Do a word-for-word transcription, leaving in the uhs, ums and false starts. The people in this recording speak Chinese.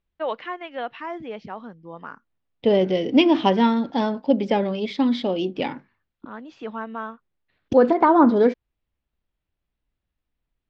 对，我看那个拍子也小很多嘛。对对，那个好像嗯、呃会比较容易上手一点儿。啊，你喜欢吗？我在打网球的时